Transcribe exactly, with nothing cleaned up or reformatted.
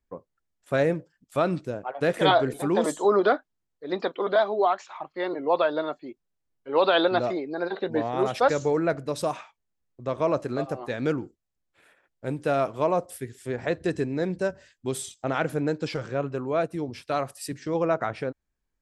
فاهم؟ فانت داخل بالفلوس. اللي انت بتقوله ده اللي انت بتقوله ده هو عكس حرفيا الوضع اللي انا فيه. الوضع اللي انا لا. فيه ان انا داخل بالفلوس بس. عشان كده بقول لك ده صح، ده غلط اللي آه. انت بتعمله. انت غلط في في حته ان انت بص، انا عارف ان انت شغال دلوقتي ومش هتعرف تسيب شغلك عشان